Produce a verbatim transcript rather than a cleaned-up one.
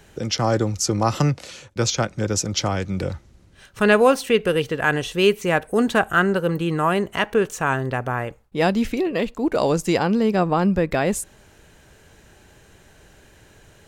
Entscheidung zu machen. Das scheint mir das Entscheidende. Von der Wall Street berichtet Anne Schwedt, sie hat unter anderem die neuen Apple-Zahlen dabei. Ja, die fielen echt gut aus. Die Anleger waren begeistert.